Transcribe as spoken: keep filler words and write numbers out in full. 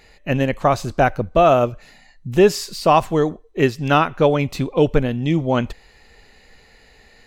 and then it crosses back above, this software is not going to open a new one.